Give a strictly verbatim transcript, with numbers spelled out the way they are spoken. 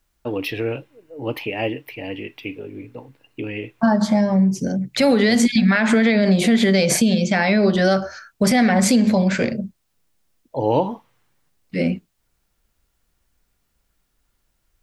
那我其实我挺爱挺爱这这个运动的，因为啊，这样子。就我觉得，其实你妈说这个，你确实得信一下，因为我觉得我现在蛮信风水的。哦，对，